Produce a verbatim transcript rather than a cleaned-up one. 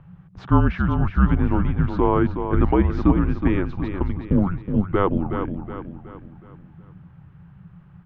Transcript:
Skirmishers were driven in on either side, and the mighty southern advance was coming forward in full battle array.